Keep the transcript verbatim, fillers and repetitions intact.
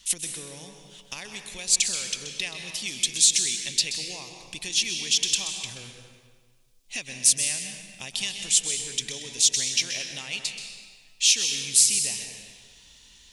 For the girl, I request her to go down with you to the street and take a walk because you wish to talk to her. Heavens, man, I can't persuade her to go with a stranger at night. Surely you see that.